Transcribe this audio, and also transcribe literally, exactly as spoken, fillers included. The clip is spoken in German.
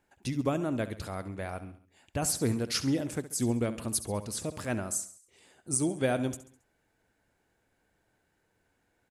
die übereinander getragen werden. Das verhindert Schmierinfektionen beim Transport des Verbrenners. So werden im